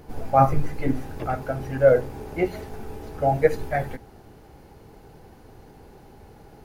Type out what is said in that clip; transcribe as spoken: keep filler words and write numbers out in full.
Passing skills are considered its strongest attribute.